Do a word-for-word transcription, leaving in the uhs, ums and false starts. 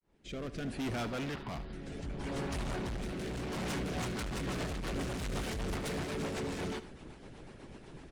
مباشرة في هذا اللقاء.